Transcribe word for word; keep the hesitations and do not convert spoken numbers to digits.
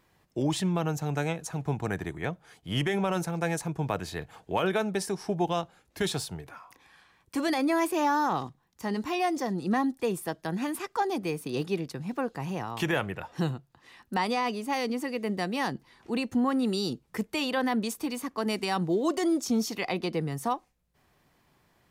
오십만 원 상당의 상품 보내드리고요. 이백만 원 상당의 상품 받으실 월간 베스트 후보가 되셨습니다. 두 분 안녕하세요. 저는 팔 년 전 이맘때 있었던 한 사건에 대해서 얘기를 좀 해볼까 해요. 기대합니다. 만약 이 사연이 소개된다면 우리 부모님이 그때 일어난 미스테리 사건에 대한 모든 진실을 알게 되면서